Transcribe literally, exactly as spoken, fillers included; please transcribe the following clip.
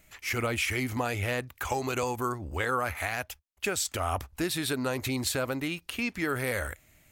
Should I shave my head, comb it over, wear a hat? Just stop. This is a nineteen seventy. Keep your hair.